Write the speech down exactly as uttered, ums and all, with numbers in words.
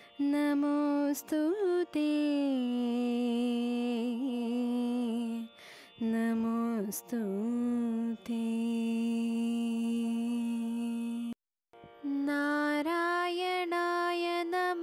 नमोस्तुते नमोस्तुते। नारायणाय नमः।